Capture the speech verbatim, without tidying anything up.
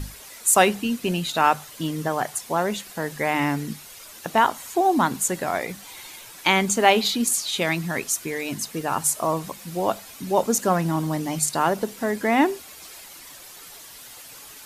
Sophie finished up in the Let's Flourish program about four months ago. And today she's sharing her experience with us of what, what was going on when they started the program,